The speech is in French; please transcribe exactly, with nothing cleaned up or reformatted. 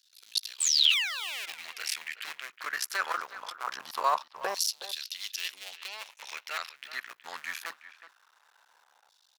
fameux stéroïdes, augmentation du taux de cholestérol, on en reparle jeudi soir, baisse de fertilité ou encore retard du développement du fœtus.